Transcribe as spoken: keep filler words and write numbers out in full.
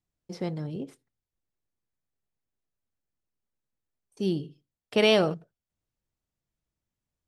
Me suena, ¿oís? Sí, creo.